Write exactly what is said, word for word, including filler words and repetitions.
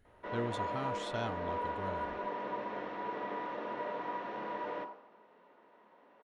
There was a harsh sound like a groan.